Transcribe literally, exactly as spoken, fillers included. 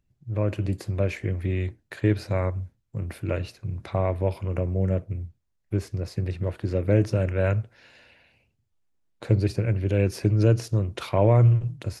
Leute, die zum Beispiel irgendwie Krebs haben und vielleicht in ein paar Wochen oder Monaten wissen, dass sie nicht mehr auf dieser Welt sein werden, können sich dann entweder jetzt hinsetzen und trauern, dass